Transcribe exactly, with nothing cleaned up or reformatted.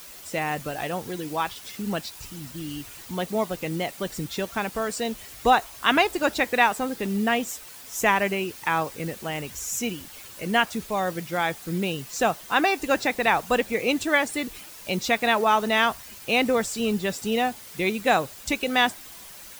sad, but I don't really watch too much T V. I'm like more of like a Netflix and chill kind of person, but I might have to go check that out. Sounds like a nice Saturday out in Atlantic City and not too far of a drive for me. So I may have to go check that out. But if you're interested in checking out Wild and Out and or seeing Justina, there you go. Ticketmaster.